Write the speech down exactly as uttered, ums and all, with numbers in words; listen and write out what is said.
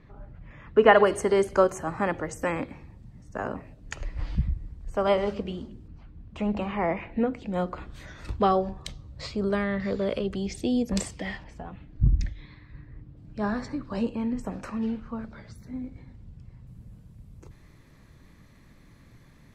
We gotta wait till this go to one hundred percent. So, so Layla could be drinking her milky milk while she learn her little A B Cs and stuff. So, y'all, she waiting. It's on twenty-four percent.